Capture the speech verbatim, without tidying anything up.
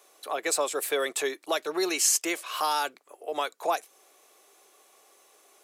I guess I was referring to like the really stiff, hard, almost quite